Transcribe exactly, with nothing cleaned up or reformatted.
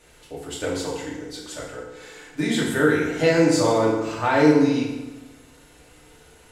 well, for stem cell treatments, et cetera. These are very hands-on, highly